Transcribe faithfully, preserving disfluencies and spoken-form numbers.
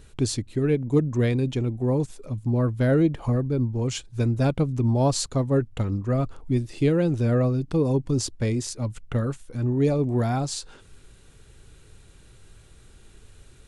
to secure it good drainage and a growth of more varied herb and bush than that of the moss-covered tundra, with here and there a little open space of turf and real grass,